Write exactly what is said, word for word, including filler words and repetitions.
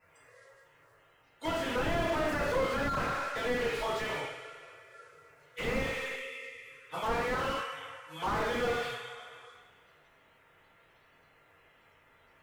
कुछ नए उपाय से सोचना कभी भी सोचे हो। एक हमारे यहाँ मार्जिनल